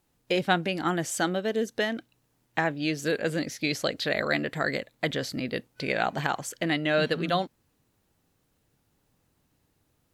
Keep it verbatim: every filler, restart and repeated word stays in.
if I'm being honest, some of it has been, I've used it as an excuse. Like today I ran to Target. I just needed to get out of the house. And I know mm-hmm. that we don't